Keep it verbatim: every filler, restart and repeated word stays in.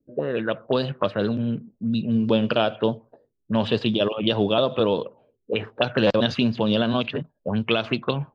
de verdad puedes pasar un, un buen rato. No sé si ya lo hayas jugado, pero esta Castlevania Sinfonía de la Noche es un clásico